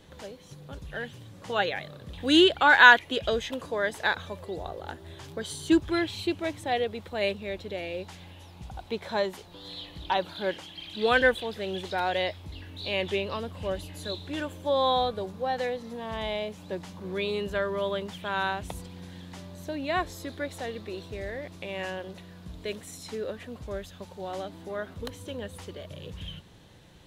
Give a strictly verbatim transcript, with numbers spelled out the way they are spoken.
place on earth, Hawaii Island. We are at the Ocean Chorus at Hokuala. We're super, super excited to be playing here today because I've heard wonderful things about it. And being on the course, it's so beautiful, the weather's nice, the greens are rolling fast. So yeah, super excited to be here, and thanks to Ocean Chorus Hokuala for hosting us today.